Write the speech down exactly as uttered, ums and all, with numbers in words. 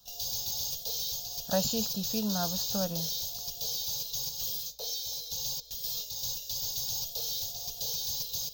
российские фильмы об истории.